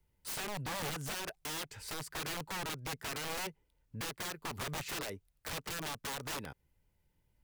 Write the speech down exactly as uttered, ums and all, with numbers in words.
सन् दुई हजार आठ संस्करणको रद्दीकरणले डकारको भविष्यलाई खतरामा पार्दैन।